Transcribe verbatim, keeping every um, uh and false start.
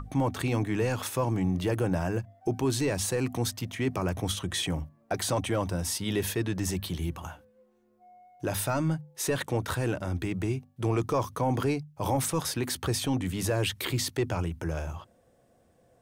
triangulaire forme une diagonale opposée à celle constituée par la construction, accentuant ainsi l'effet de déséquilibre. La femme serre contre elle un bébé dont le corps cambré renforce l'expression du visage crispé par les pleurs.